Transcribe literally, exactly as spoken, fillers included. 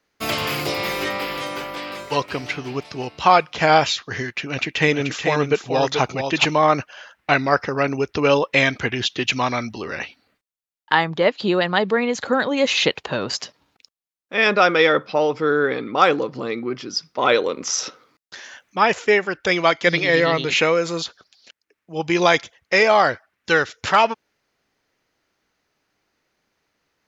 Welcome to the With the Will podcast. We're here to entertain and inform a bit while talking about Digimon. I'm Mark, I run With the Will and produce Digimon on Blu-ray. I'm DevQ, and my brain is currently a shitpost. And I'm A R Pulver, and my love language is violence. My favorite thing about getting A R on the show is, is we'll be like, A R, they're probably